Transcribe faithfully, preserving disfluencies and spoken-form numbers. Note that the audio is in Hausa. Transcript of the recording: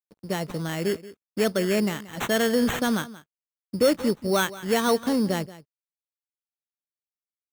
gajimare ya bayyana a sararin sama, doki kuwa ya hau kan